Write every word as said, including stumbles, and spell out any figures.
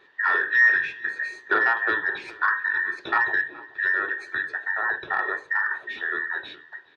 English is still not language in this country. The United States of America was not officially mentioned.